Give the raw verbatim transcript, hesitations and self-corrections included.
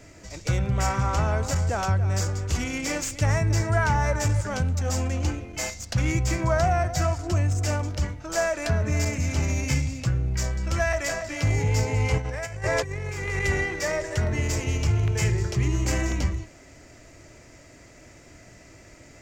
And in my hours of darkness, she is standing right in front of me, speaking words of wisdom. Let it be, let it be, let it be, let it be, let it be.